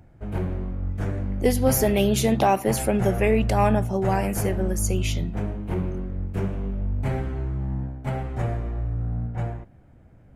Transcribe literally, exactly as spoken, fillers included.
This was an ancient office from the very dawn of Hawaiian civilization.